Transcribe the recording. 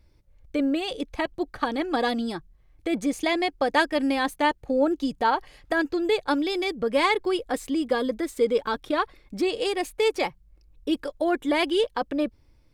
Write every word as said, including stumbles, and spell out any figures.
ते में इत्थै भुक्खा नै मरा नी आं ते जिसलै में पता करने आस्तै फोन कीता तां तुं'दे अमले ने बगैर कोई असली गल्ल दस्से दे आखेआ जे एह् रस्ते च ऐ। इक होटलै गी अपने